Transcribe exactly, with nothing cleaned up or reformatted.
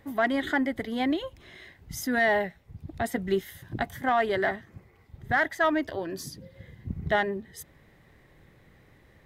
wanneer gaan dit reën nie? So, asseblief, ek vra julle, werk saam met ons, dan